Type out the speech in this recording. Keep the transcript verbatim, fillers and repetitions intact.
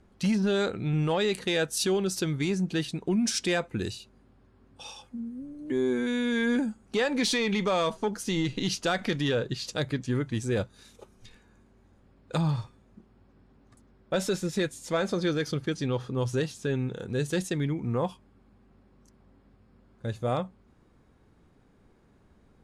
Diese neue Kreation ist im Wesentlichen unsterblich. Oh, nö. Gern geschehen, lieber Fuchsi. Ich danke dir. Ich danke dir wirklich sehr. Oh. Weißt du, es ist jetzt zweiundzwanzig Uhr sechsundvierzig, noch, noch sechzehn, sechzehn Minuten noch. Gleich wahr?